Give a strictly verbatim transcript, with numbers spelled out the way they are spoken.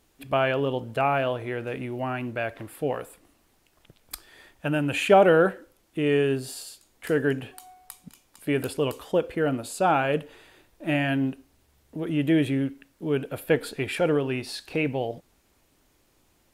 by a little dial here that you wind back and forth. And then the shutter is triggered via this little clip here on the side. And what you do is you would affix a shutter release cable